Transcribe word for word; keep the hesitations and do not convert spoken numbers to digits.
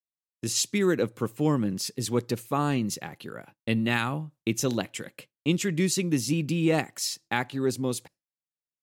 The spirit of performance is what defines Acura, and now it's electric. Introducing the Z D X, Acura's most